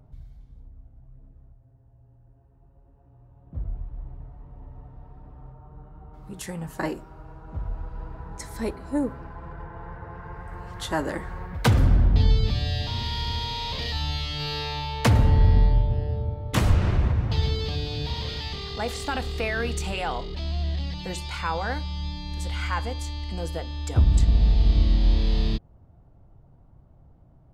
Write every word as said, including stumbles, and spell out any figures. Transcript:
We train to fight. To fight who? Each other. Life's not a fairy tale. There's power, those that have it, and those that don't.